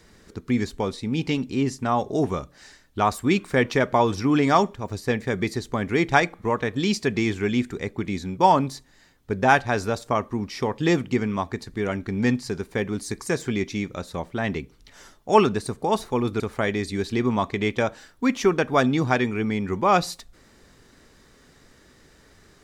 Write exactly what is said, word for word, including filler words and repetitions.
The previous policy meeting is now over. Last week, Fed Chair Powell's ruling out of a seventy-five basis point rate hike brought at least a day's relief to equities and bonds, but that has thus far proved short-lived given markets appear unconvinced that the Fed will successfully achieve a soft landing. All of this, of course, follows the Friday's U S labour market data, which showed that while new hiring remained robust,